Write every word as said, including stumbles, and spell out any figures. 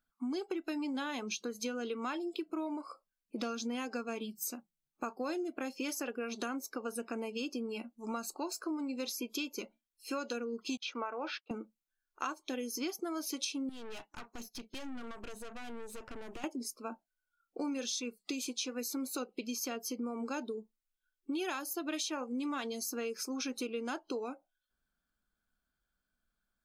Мы припоминаем, что сделали маленький промах и должны оговориться. Покойный профессор гражданского законоведения в Московском университете Федор Лукич Морошкин, автор известного сочинения о постепенном образовании законодательства, умерший в тысяча восемьсот пятьдесят седьмом году, не раз обращал внимание своих слушателей на то,